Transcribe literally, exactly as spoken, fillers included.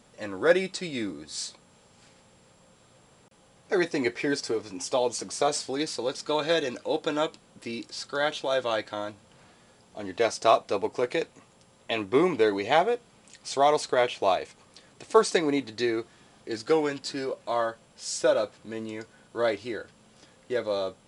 and ready to use. Everything appears to have installed successfully, so let's go ahead and open up the Scratch Live icon on your desktop, double click it, and boom, there we have it, Serato Scratch Live. The first thing we need to do is go into our setup menu right here. You have a